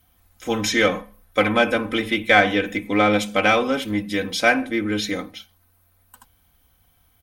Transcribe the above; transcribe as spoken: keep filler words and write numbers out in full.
Funció: permet amplificar i articular les paraules mitjançant vibracions.